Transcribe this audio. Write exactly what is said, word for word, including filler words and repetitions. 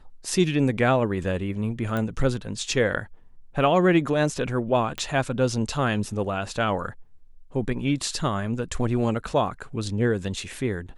seated in the gallery that evening behind the president's chair, had already glanced at her watch half a dozen times in the last hour, hoping each time that twenty-one o'clock was nearer than she feared.